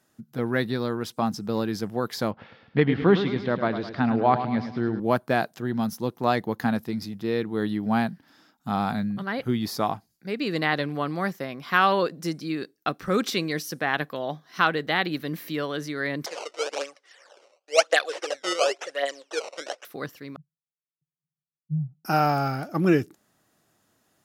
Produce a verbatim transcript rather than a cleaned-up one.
the regular responsibilities of work. So maybe first you could start by just kind of walking us through what that three months looked like, what kind of things you did, where you went, uh, and well, I, who you saw. Maybe even add in one more thing. How did you, approaching your sabbatical, how did that even feel as you were anticipating what that was going to be like to then go for three months? Uh, I'm going to